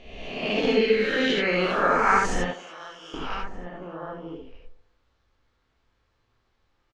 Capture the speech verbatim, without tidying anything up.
It can be refrigerated for approximately